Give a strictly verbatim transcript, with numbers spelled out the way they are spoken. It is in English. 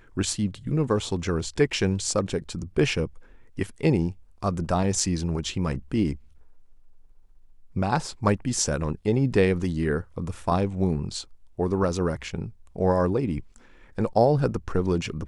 received universal jurisdiction subject to the bishop, if any, of the diocese in which he might be. Mass might be said on any day of the year of the Five Wounds, or the Resurrection, or Our Lady, and all had the privilege of the